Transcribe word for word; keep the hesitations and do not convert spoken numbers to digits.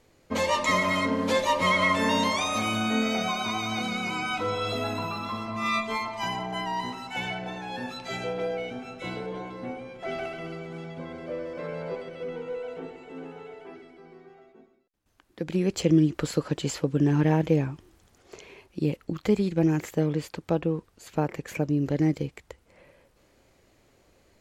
Dobrý večer, milí posluchači Svobodného rádia. Je úterý dvanáctého listopadu, svátek slaví Benedikt.